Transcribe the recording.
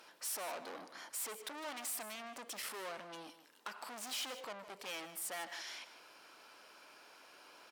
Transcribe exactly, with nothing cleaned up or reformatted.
sodo. Se tu onestamente ti formi, acquisisci le competenze